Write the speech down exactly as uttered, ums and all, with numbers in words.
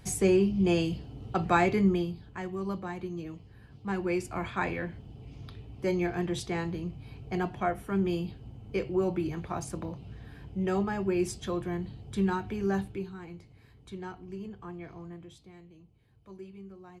Say nay, abide in me, I will abide in you. My ways are higher than your understanding, and apart from me, it will be impossible. Know my ways, children. Do not be left behind. Do not lean on your own understanding, believing the lies